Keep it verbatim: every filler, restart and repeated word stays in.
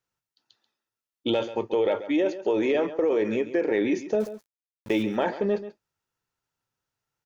Las fotografías podían provenir de revistas, de imágenes